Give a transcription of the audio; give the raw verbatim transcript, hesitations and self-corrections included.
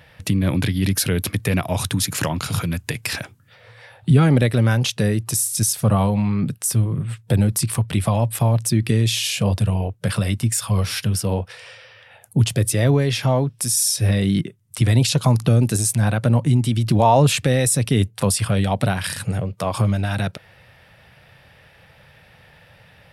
die und Regierungsräte mit diesen achttausend Franken können decken können? Ja, im Reglement steht, dass das vor allem zur Benutzung von Privatfahrzeugen ist oder auch Bekleidungskosten und so. Und das Spezielle ist halt, dass die wenigsten Kantone, dass es dann eben noch Individualspesen gibt, die sie abrechnen können. Und da kommen dann eben